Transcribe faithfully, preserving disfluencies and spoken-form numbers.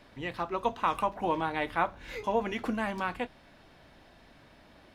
เนี่ยครับแล้วก็พาครอบครัวมาไงครับเพราะว่าวันนี้คุณนายมาแค่